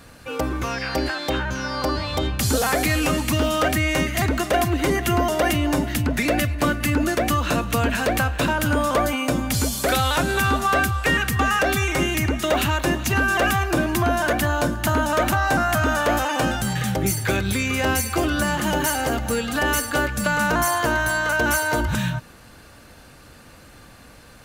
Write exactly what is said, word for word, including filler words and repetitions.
लागे गोरी एकदम हीरोइन, दिन प दिन तोहा बढ़ता फॉलोइंग। कानवा के बाली तोहर जान मारता, गलिया गुलाब लागता।